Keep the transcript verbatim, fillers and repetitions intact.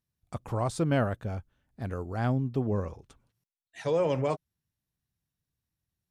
across America and around the world. Hello and welcome.